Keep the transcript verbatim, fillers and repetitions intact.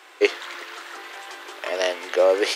and then go over